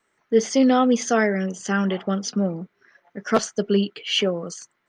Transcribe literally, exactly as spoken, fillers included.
The tsunami sirens sounded once more, across the bleak shores.